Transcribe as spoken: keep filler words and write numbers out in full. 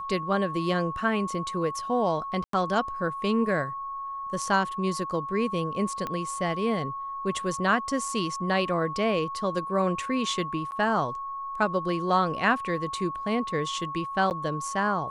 lifted one of the young pines into its hole and held up her finger. The soft musical breathing instantly set in, which was not to cease night or day till the grown tree should be felled, probably long after the two planters should be felled themselves.